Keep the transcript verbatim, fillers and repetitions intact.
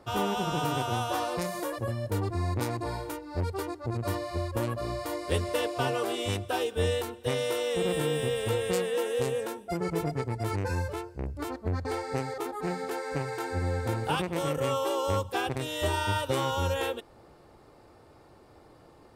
Vente palomita y vente, acurrucate a dormir.